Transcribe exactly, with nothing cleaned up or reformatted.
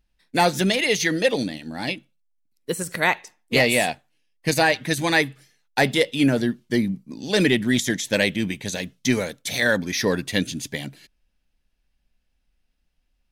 Now, Zumaida is your middle name, right? This is correct. Yeah, yes. yeah. Because I, because when I, I did, you know, the the limited research that I do because I do a terribly short attention span.